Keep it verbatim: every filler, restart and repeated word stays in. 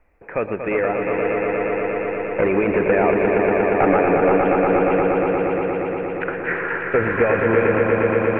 Because of the error, and he went about among the bunch. This is God's word.